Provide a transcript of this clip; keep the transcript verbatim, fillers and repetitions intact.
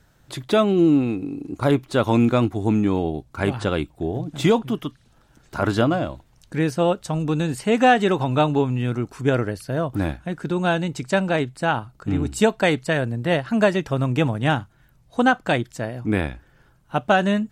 직장 가입자 건강보험료 가입자가 있고 아, 지역도 또 다르잖아요. 그래서 정부는 세 가지로 건강보험료를 구별을 했어요. 네. 아니, 그동안은 직장 가입자 그리고 음. 지역 가입자였는데 한 가지를 더 넣은 게 뭐냐? 혼합 가입자예요. 네. 아빠는